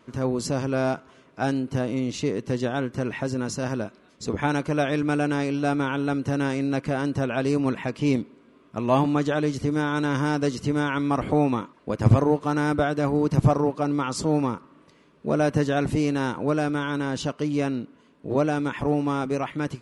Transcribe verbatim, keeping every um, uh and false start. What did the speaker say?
سهلا أنت إن شئت جعلت الحزن سهلا سبحانك لا علم لنا إلا ما علمتنا إنك أنت العليم الحكيم اللهم اجعل اجتماعنا هذا اجتماعا مرحوما وتفرقنا بعده تفرقا معصوما ولا تجعل فينا ولا معنا شقيا ولا محروما برحمتك